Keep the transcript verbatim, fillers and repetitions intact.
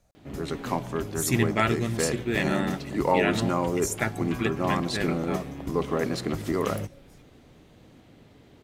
There's a comfort, there's Sin a way embargo, that they fit, no and you always know that when you put it on, it's going to look right and it's going to feel right.